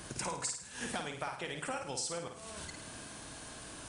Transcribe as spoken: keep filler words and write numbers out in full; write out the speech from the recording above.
The dog's coming back in, incredible swimmer.